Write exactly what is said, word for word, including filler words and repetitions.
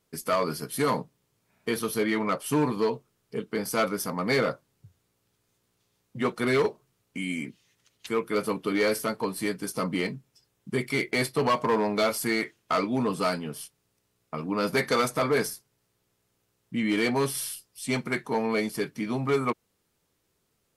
estado de excepción. Eso sería un absurdo el pensar de esa manera. Yo creo, y creo que las autoridades están conscientes también, de que esto va a prolongarse algunos años, algunas décadas tal vez. Viviremos siempre con la incertidumbre de lo